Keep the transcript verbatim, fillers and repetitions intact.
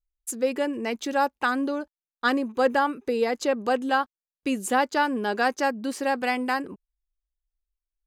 Borges vegan Natura तांदूळ आनी बदाम पेया चे बदला पिझ्झाच्या नगाच्या दुसऱ्या ब्रँडान